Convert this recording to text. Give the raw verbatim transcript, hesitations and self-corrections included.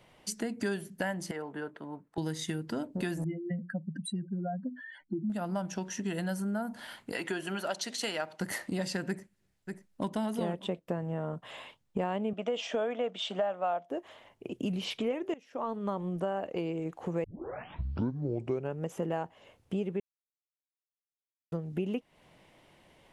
İşte gözden şey oluyordu, bulaşıyordu. Hı hı. Gözlerini kapatıp şey yapıyorlardı. Dedim ki Allah'ım çok şükür en azından e, gözümüz açık şey yaptık, yaşadık. O daha zor. Gerçekten ya. Yani bir de şöyle bir şeyler vardı. E, İlişkileri de şu anlamda e, kuvvetli. O dönem mesela bir birlik